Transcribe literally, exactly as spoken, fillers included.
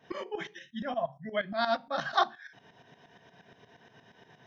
อีดอกรวยมากมาก